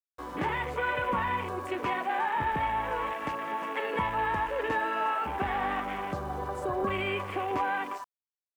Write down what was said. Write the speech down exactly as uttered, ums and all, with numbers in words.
Let's run away together and never look back, so we can watch